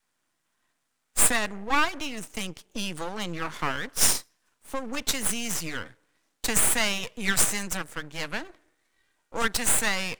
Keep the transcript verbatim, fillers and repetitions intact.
said, "Why do you think evil in your hearts? For which is easier, to say your sins are forgiven, or to say